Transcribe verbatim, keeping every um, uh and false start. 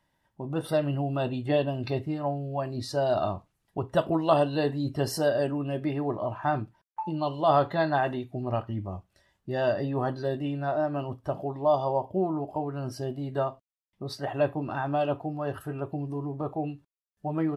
وبث منهما رجالا كثيرا ونساء واتقوا الله الذي تساءلون به والأرحام إن الله كان عليكم رقيبا يا أيها الذين آمنوا اتقوا الله وقولوا قولا سديدا يصلح لكم أعمالكم ويغفر لكم ذنوبكم ومن